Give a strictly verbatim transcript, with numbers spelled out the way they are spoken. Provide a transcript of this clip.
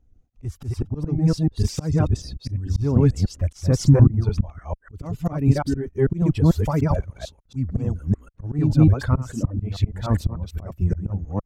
It's this willingness, decisiveness, and resilience that sets Marines apart. With our fighting spirit, we don't just fight out battles, we win them. Marines are the constant our nation counts on to fight the unknown.